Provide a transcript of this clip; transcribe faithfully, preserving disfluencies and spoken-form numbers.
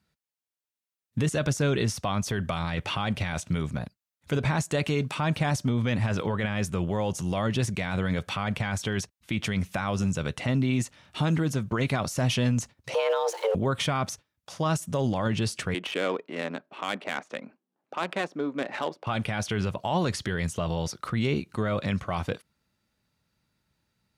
This episode is sponsored by Podcast Movement. For the past decade, Podcast Movement has organized the world's largest gathering of podcasters, featuring thousands of attendees, hundreds of breakout sessions, panels, and workshops, plus the largest trade show in podcasting. Podcast Movement helps podcasters of all experience levels create, grow, and profit.